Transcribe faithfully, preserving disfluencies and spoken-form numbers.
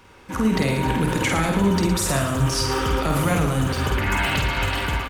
Date with the tribal deep sounds of Redolent.